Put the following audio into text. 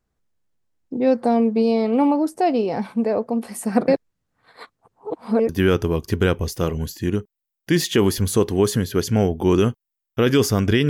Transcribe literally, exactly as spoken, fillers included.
Yo también. No me gustaría, debo confesar. девятого октября по старому стилю тысяча восемьсот восемьдесят восьмого года родился Андрей